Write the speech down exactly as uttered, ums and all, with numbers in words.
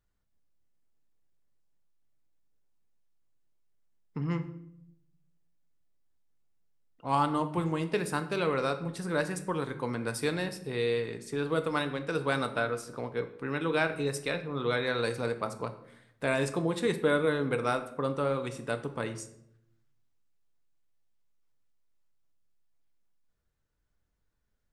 Ujú. Ah, no, pues muy interesante, la verdad. Muchas gracias por las recomendaciones. Eh, sí les voy a tomar en cuenta, les voy a anotar. O sea, como que en primer lugar ir a esquiar, en segundo lugar ir a la isla de Pascua. Te agradezco mucho y espero en verdad pronto visitar tu país.